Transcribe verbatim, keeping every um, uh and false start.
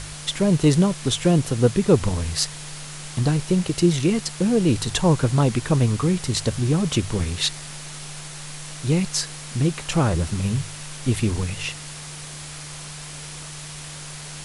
Strength is not the strength of the bigger boys, and I think it is yet early to talk of my becoming greatest of the Ojibways. Yet make trial of me, if you wish.